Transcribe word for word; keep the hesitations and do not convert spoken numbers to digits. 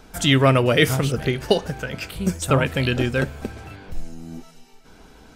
After you run away Trust from the me. people, I think Keep it's talking. the right thing to do there.